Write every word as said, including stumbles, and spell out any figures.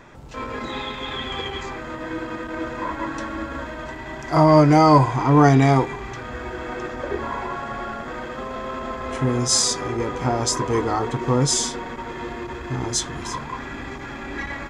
Oh no, I ran out. Because I get past the big octopus. No, that's what I thought.